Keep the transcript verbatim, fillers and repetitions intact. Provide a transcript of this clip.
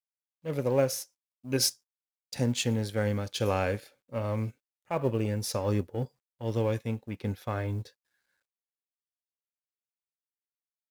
Nevertheless, this tension is very much alive, um, probably insoluble, although I think we can find